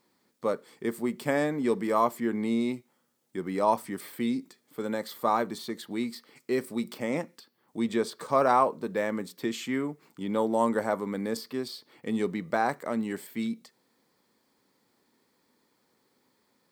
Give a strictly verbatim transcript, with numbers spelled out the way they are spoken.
But if we can, you'll be off your knee, you'll be off your feet for the next five to six weeks. If we can't, we just cut out the damaged tissue. You no longer have a meniscus, and you'll be back on your feet